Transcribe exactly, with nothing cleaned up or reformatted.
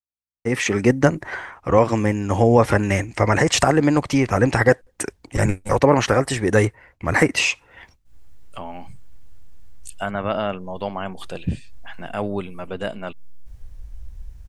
يفشل جدا رغم ان هو فنان. فما لحقتش اتعلم منه كتير، اتعلمت حاجات يعني يعتبر ما اشتغلتش بايديا، ما لحقتش. اه. انا بقى الموضوع معايا مختلف. احنا اول ما بدأنا